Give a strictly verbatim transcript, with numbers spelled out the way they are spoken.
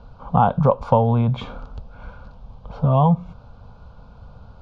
like drop foliage. So